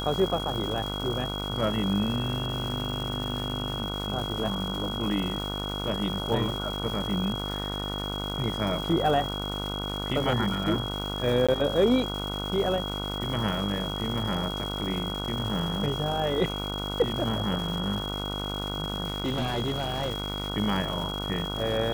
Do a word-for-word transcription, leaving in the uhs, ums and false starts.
เขาชื่อปราสาทหินอะไรดูไหมปราสาทหินปราสาทหินอะไรลพบุรีปราสาทหินคนปราสาทหินนี่ครับพี่อะไรพี่มหาเออเอ้ยพี่อะไรพี่มหาอะไรอ่ะพี่มหาจักรีพี่มหาไม่ใช่พี่มหาพี่ไม้พี่ไม้พี่ไม้อ๋อโอเคเออ